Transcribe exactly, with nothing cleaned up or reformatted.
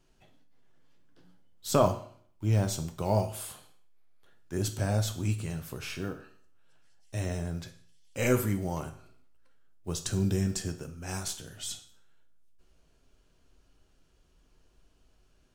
So we had some golf this past weekend for sure. And everyone was tuned into the Masters.